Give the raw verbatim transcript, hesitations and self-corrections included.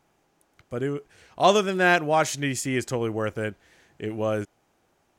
But it, other than that, Washington, D C is totally worth it. It was